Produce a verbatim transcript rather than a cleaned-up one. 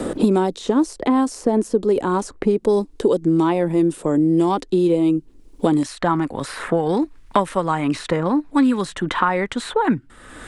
He might just as sensibly ask people to admire him for not eating when his stomach was full, or for lying still when he was too tired to swim.